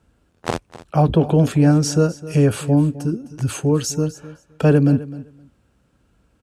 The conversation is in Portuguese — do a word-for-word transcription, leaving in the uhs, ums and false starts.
Autoconfiança é a fonte de força para manter a motivação.